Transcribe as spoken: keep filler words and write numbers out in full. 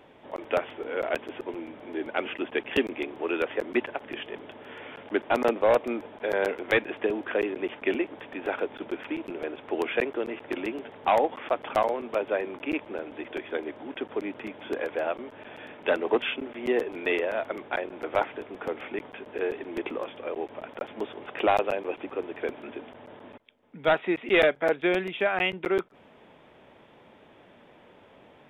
Und das, äh, als es um den Anschluss der Krim ging, wurde das ja mit abgestimmt. Mit anderen Worten, äh, wenn es der Ukraine nicht gelingt, die Sache zu befrieden, wenn es Poroschenko nicht gelingt, auch Vertrauen bei seinen Gegnern, sich durch seine gute Politik zu erwerben, dann rutschen wir näher an einen bewaffneten Konflikt äh, in Mittelosteuropa. Das muss uns klar sein, was die Konsequenzen sind. Was ist Ihr persönlicher Eindruck?